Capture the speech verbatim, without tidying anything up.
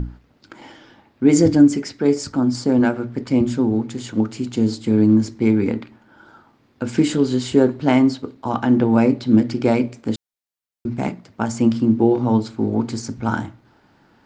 Residents expressed concern over potential water shortages during this period. Officials assured plans are underway to mitigate the impact by sinking boreholes for water supply.